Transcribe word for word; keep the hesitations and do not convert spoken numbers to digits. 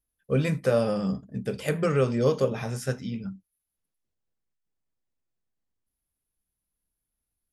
قول لي انت انت بتحب الرياضيات ولا حاسسها تقيلة؟